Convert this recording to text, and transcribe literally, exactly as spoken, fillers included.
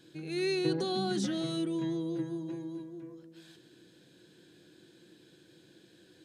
І до жару